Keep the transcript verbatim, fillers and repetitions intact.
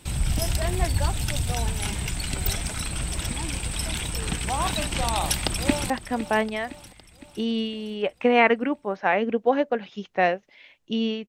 But then the gust will go in there. Las campañas y crear grupos, ¿sabes? Grupos ecologistas y